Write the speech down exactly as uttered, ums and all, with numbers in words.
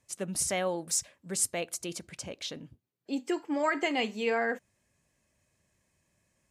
themselves respect data protection. It took more than a year